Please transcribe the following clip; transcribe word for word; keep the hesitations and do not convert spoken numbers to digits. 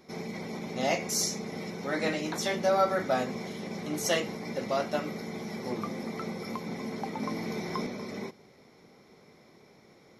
Next, we're gonna insert the rubber band inside the bottom hole.